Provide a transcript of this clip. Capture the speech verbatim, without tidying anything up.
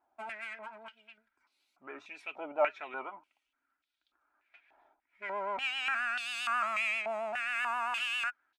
Beşinci satırı bir daha çalıyorum.